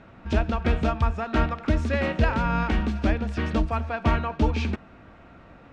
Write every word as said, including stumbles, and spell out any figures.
Dread no Beza, Mazana, no Crusader. Five no six, no five, five, or no Bush.